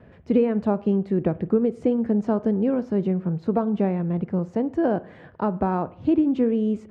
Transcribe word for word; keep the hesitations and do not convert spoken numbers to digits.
Today I'm talking to Doctor Gurmeet Singh, consultant neurosurgeon from Subang Jaya Medical Center, about head injuries